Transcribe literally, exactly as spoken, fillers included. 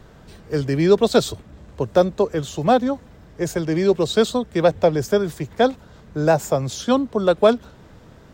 el debido proceso. Por tanto, el sumario es el debido proceso que va a establecer el fiscal la sanción por la cual